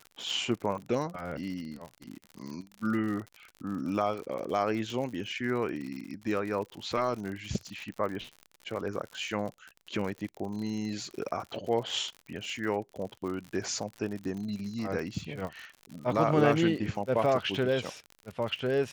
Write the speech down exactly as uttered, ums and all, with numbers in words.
Cependant, Ouais, et, d'accord. et, le, la, la raison, bien sûr, et derrière tout ça ne justifie pas, bien sûr, les actions qui ont été commises euh, atroces, bien sûr, contre des centaines et des milliers Ouais, c'est d'Haïtiens. sûr. Par contre, Là, mon là, je ne ami, défends va pas falloir cette que je te position. laisse. Va falloir que je te laisse.